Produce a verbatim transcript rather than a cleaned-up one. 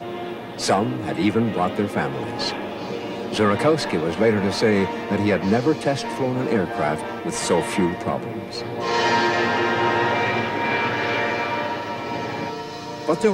Some had even brought their families. Zurikowski was later to say that he had never test flown an aircraft with so few problems. But there